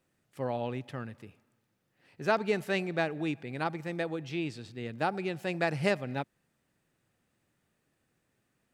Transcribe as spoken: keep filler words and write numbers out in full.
for all eternity. As I began thinking about weeping, and I began thinking about what Jesus did, and I began thinking about heaven,